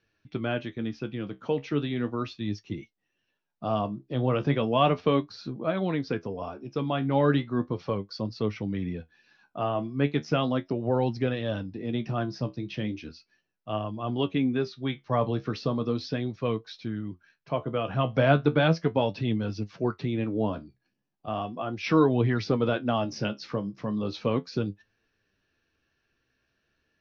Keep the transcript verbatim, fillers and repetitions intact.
to magic, and he said, you know, the culture of the university is key. Um, and what I think a lot of folks, I won't even say it's a lot, it's a minority group of folks on social media, um, make it sound like the world's going to end anytime something changes. Um, I'm looking this week probably for some of those same folks to talk about how bad the basketball team is at fourteen and one. Um, I'm sure we'll hear some of that nonsense from, from those folks. And